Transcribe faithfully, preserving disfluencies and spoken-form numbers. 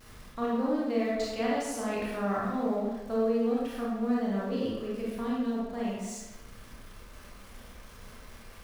On going there to get a site for our home, though we looked for more than a week, we could find no place.